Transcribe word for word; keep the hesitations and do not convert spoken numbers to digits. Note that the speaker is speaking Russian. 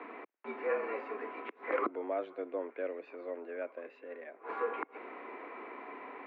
Идеальная синтетическая... Бумажный дом, первый сезон, девятая серия. Высокий...